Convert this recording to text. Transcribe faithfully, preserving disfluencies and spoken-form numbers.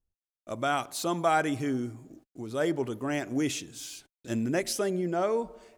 about somebody who was able to grant wishes. And the next thing you know,